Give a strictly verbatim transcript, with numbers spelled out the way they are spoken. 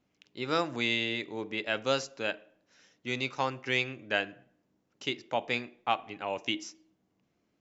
even we would be averse to that unicorn drink that keeps popping up in our feeds